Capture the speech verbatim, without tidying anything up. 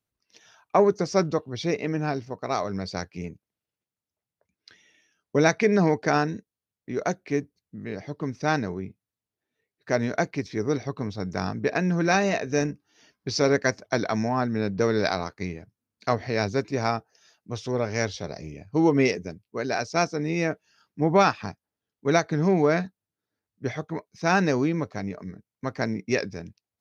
أو التصدق بشيء منها للفقراء والمساكين. ولكنه كان يؤكد بحكم ثانوي، كان يؤكد في ظل حكم صدام بأنه لا يأذن بسرقة الأموال من الدولة العراقية أو حيازتها بصورة غير شرعية، هو ما يأذن، وإلا أساسا هي مباحة، ولكن هو بحكم ثانوي ما كان يؤمن ما كان يأذن.